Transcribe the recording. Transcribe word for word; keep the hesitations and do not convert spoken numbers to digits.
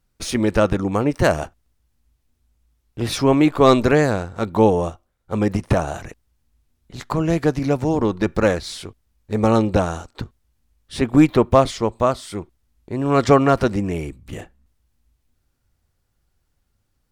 quasi metà dell'umanità. Il suo amico Andrea a Goa a meditare. Il collega di lavoro depresso e malandato, seguito passo a passo in una giornata di nebbia.